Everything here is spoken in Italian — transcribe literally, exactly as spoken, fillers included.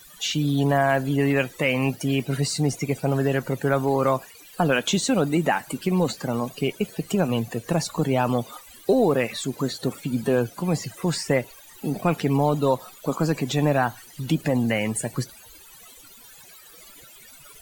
Cina, video divertenti, professionisti che fanno vedere il proprio lavoro. Allora, ci sono dei dati che mostrano che effettivamente trascorriamo ore su questo feed, come se fosse in qualche modo qualcosa che genera dipendenza. Questo